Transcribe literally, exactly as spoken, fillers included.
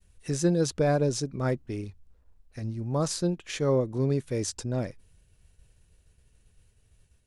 isn't as bad as it might be, and you mustn't show a gloomy face tonight.